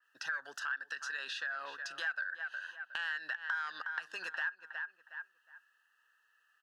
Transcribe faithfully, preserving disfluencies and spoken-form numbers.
terrible time at the Today Show together. And um, I think at that